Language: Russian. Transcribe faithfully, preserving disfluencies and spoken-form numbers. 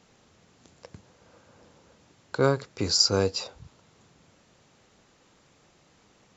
как писать